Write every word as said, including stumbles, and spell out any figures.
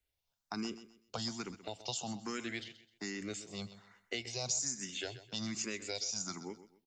Hani bayılırım. Hafta sonu böyle bir e, nasıl diyeyim egzersiz diyeceğim. Benim için egzersizdir bu.